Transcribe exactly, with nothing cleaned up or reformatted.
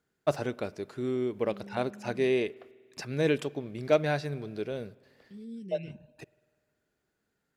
아 다를 것 같아요. 그 뭐랄까 닭 음. 닭의 잡내를 쪼끔 민감해 하시는 분들은 음 일단 네네. 대